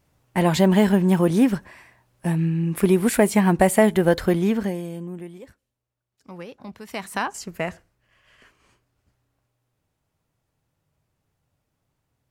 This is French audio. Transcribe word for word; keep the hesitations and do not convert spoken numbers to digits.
Alors j'aimerais revenir au livre. Euh, voulez-vous choisir un passage de votre livre et nous le lire ? Oui, on peut faire ça. Super.